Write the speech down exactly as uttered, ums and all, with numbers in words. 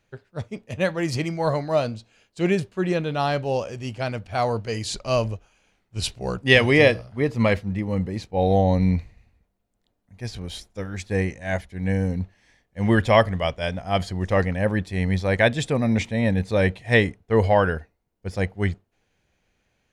right? And everybody's hitting more home runs. So it is pretty undeniable, the kind of power base of the sport. Yeah, but, we had uh, we had somebody from D one baseball on, I guess it was Thursday afternoon, and we were talking about that. And obviously, we're talking to every team. He's like, I just don't understand. It's like, hey, throw harder. But it's like, we